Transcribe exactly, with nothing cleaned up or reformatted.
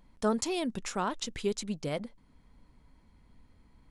Dante and Petrarch appear to be dead?